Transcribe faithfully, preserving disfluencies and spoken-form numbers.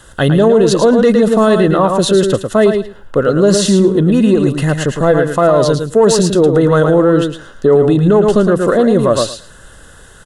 I know it is undignified in officers to fight, but unless you immediately capture Private Files and force him to obey my orders, there will be no plunder for any of us.